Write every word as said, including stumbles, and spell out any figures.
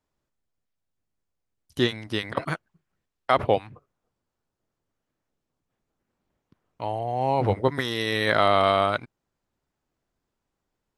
จริงจริงครับผมอ๋อผมก็มีเอ่อ